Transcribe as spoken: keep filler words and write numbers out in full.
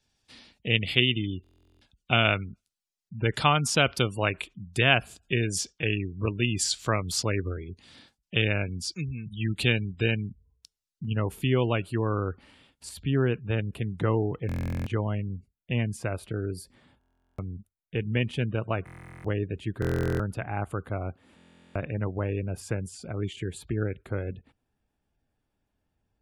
in Haiti, um, the concept of like death is a release from slavery, and mm-hmm. you can then, you know, feel like your spirit then can go and join ancestors. Um, it mentioned that like way that you could return to Africa uh, in a way, in a sense, at least your spirit could.